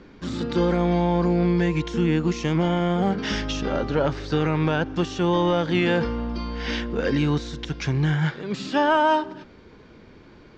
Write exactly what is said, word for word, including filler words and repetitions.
دارم آروم بگی توی گوش من، شاید رفتارم بد باشه و بقیه، ولی واسه تو که نه. امشب